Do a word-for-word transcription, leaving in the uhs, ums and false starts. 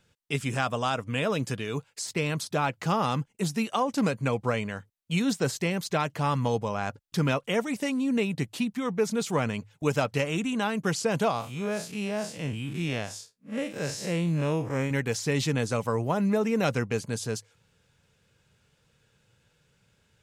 If you have a lot of mailing to do, Stamps dot com is the ultimate no-brainer. Use the Stamps dot com mobile app to mail everything you need to keep your business running with up to eighty-nine percent off. U S and U P S. Make this a no-brainer decision as over one million other businesses